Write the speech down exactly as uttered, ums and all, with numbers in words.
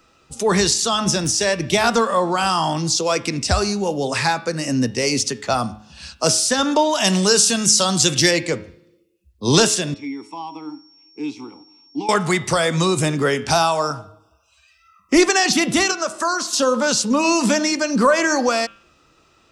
for his sons and said, gather around so I can tell you what will happen in the days to come. Assemble and listen, sons of Jacob. Listen to your father, Israel. Lord, we pray, move in great power. Even as you did in the first service, move in even greater way.